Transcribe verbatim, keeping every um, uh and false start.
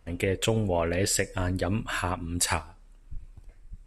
嘅鐘和你食晏飲下午茶